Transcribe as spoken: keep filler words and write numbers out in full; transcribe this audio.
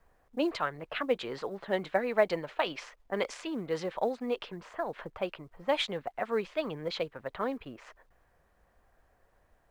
Meantime, the cabbages all turned very red in the face, and it seemed as if Old Nick himself had taken possession of everything in the shape of a timepiece.